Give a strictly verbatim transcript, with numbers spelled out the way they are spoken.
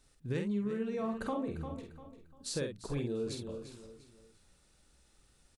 "Then you really are coming," said Queen Elizabeth.